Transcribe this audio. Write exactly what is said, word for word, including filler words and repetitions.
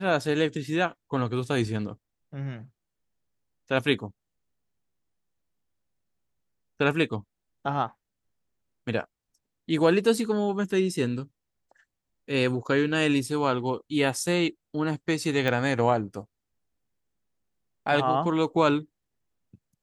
de hacer electricidad con lo que tú estás diciendo. Ujú. ¿Te la explico? ¿Te la explico? Ajá. Mira, igualito así como vos me estás diciendo, eh, buscáis una hélice o algo y hacéis una especie de granero alto. Algo Ajá. por lo cual